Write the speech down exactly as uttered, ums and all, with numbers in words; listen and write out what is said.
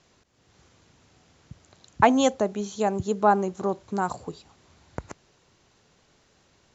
а нет обезьян ебаный в рот нахуй